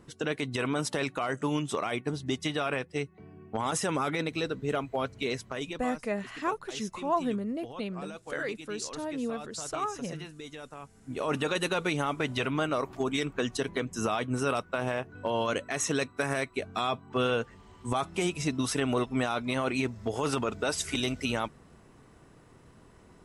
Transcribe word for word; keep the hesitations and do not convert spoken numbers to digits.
उस तरह के जर्मन स्टाइल कार्टून्स और आइटम्स बेचे जा रहे थे। वहां से हम आगे निकले तो फिर हम पहुंच गए स्पाई के पास। Becca, how could you call him a nickname the very first time you ever saw him? और जगह जगह पे यहाँ पे जर्मन और कोरियन कल्चर का इम्तिजाज नजर आता है और ऐसे लगता है कि आप वाकई ही किसी दूसरे मुल्क में आ गए हैं और ये बहुत जबरदस्त फीलिंग थी यहाँ।